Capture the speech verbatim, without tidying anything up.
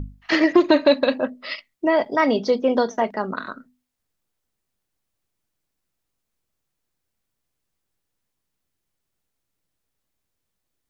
那那你最近都在干嘛？